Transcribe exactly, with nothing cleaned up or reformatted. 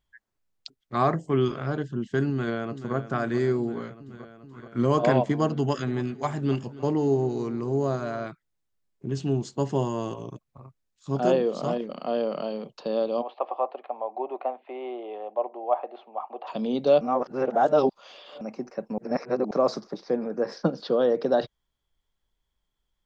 عارفه ال- عارف الفيلم، انا اتفرجت عليه، واللي هو كان فيه اه. برضه بقى من واحد من ابطاله، اللي هو كان اسمه مصطفى خاطر، ايوه صح؟ ايوه ايوه ايوه بتهيألي هو مصطفى خاطر كان موجود، وكان في برضو واحد اسمه محمود حميدة، نعم غير بعده. انا اكيد كانت موجودة، كنت اقصد في الفيلم ده شوية كده عشان